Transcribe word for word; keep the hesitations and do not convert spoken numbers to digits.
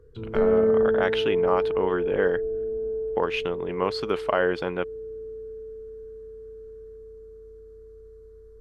uh, are actually not over there, fortunately. Most of the fires end up